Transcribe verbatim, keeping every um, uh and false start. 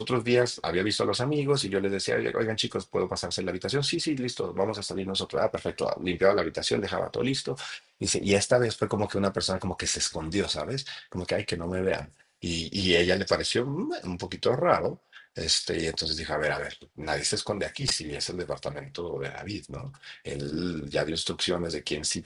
otros días había visto a los amigos y yo les decía, oigan chicos, ¿puedo pasarse en la habitación? Sí, sí, listo, vamos a salir nosotros. Ah, perfecto. Limpiaba la habitación, dejaba todo listo. Dice, y esta vez fue como que una persona como que se escondió, ¿sabes? Como que, ay, que no me vean. Y, y ella le pareció mm, un poquito raro. Este, y entonces dije, a ver, a ver, nadie se esconde aquí, si es el departamento de David, ¿no? Él ya dio instrucciones de quién sí